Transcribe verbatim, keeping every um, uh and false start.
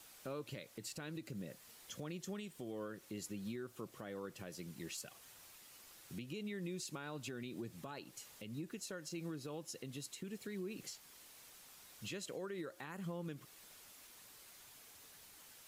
Okay, it's time to commit. twenty twenty-four is the year for prioritizing yourself. Begin your new smile journey with Byte, and you could start seeing results in just two to three weeks. Just order your at-home and